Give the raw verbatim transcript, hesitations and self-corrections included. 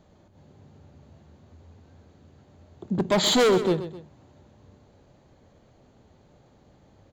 Да пошел ты!